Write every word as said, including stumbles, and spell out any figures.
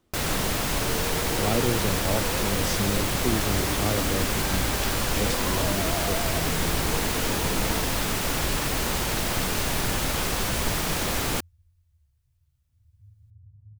Riders are walking on the scene, cruising with high above the beach, just along the footpath.